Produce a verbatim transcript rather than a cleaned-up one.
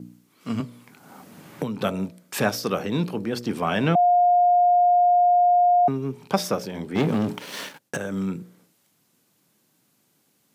Mhm. Und dann fährst du dahin, probierst die Weine, passt das irgendwie. Und ähm,